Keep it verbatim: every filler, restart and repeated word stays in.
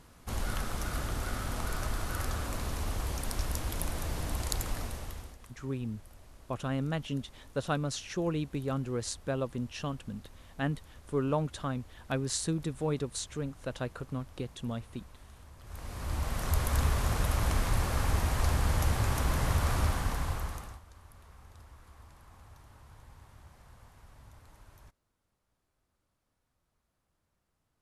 Dream, but I imagined that I must surely be under a spell of enchantment, and for a long time I was so devoid of strength that I could not get to my feet.